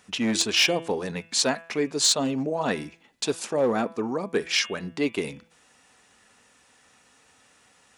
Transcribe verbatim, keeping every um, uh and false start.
and use a shovel in exactly the same way to throw out the rubbish when digging.